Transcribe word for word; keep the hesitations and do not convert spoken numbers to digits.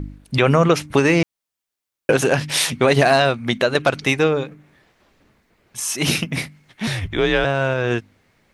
Yo no los pude, o sea, iba ya a mitad de partido, sí, iba ya